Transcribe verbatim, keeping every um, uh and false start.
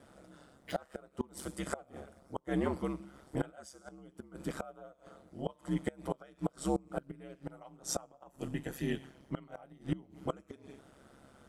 تأخرت تونس في اتخاذها، وكان يمكن من الأسهل أنه يتم اتخاذها وقت اللي كانت وضعية مخزون البلاد من العملة الصعبة أفضل بكثير مما عليه اليوم، ولكن